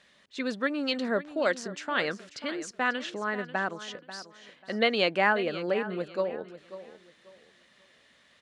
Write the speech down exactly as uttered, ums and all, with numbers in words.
She was bringing into her ports in triumph ten Spanish line of battleships, and many a galleon laden with gold.